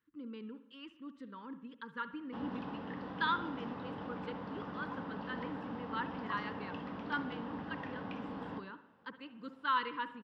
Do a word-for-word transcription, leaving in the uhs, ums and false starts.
ਨੇ ਮੈਨੂੰ ਇਸ ਨੂੰ ਚਲਾਉਣ ਦੀ ਆਜ਼ਾਦੀ ਨਹੀਂ ਦਿੱਤੀ ਤਾਂ ਵੀ ਮੈਨੂੰ ਇਸ ਪ੍ਰੋਜੈਕਟ ਦੀ ਅਸਫਲਤਾ ਲਈ ਜ਼ਿੰਮੇਵਾਰ ਠਹਿਰਾਇਆ ਗਿਆ ਤਾਂ ਮੈਨੂੰ ਘਟੀਆ ਮਹਿਸੂਸ ਹੋਇਆ ਅਤੇ ਗੁੱਸਾ ਆ ਰਿਹਾ ਸੀ।